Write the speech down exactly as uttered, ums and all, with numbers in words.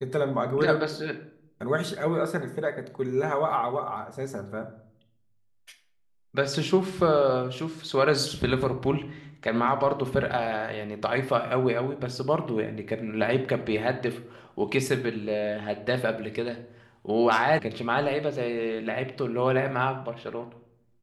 انت لما لا اجويرو بس. كان وحش قوي اصلا، الفرقه كانت كلها واقعه واقعه اساسا، فاهم. بس شوف آه، شوف سواريز في ليفربول، كان معاه برضه فرقة يعني ضعيفة قوي قوي، بس برضه يعني كان لعيب كان بيهدف وكسب الهداف قبل كده، وعادي كانش معاه لعيبة زي لعيبته اللي هو لعب معاه في برشلونة.